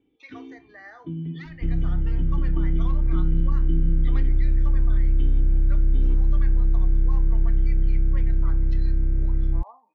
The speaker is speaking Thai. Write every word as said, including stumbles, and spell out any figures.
ที่เขาเซ็นแล้วยื่นเอกสารเดินเข้าไปใหม่เขาต้องถามกูว่าทำไมถึงยื่นเข้าไปใหม่แล้วกูต้องเป็นคนตอบว่าลงวันที่ผิดด้วยเอกสารชื่อกูท้อง